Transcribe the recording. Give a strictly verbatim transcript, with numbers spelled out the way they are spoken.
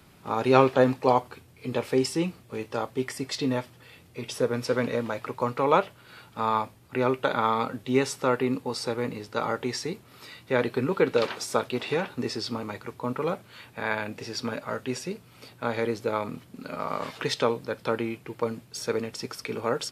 uh, real-time clock interfacing with a PIC sixteen F eight seventy-seven A microcontroller. Uh, real uh, D S one three oh seven is the R T C. Here you can look at the circuit here. This is my microcontroller and this is my R T C. Uh, here is the um, uh, crystal, that thirty-two point seven eight six kilohertz.